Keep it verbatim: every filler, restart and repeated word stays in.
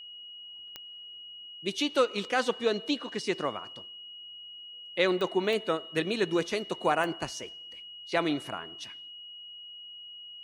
Vi cito il caso più antico che si è trovato. È un documento del milleduecentoquarantasette. Siamo in Francia.